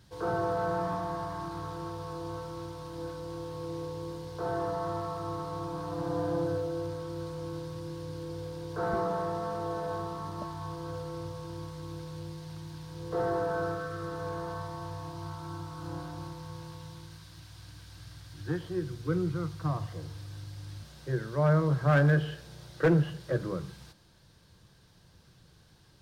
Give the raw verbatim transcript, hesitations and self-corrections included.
This is Windsor Castle, His Royal Highness Prince Edward.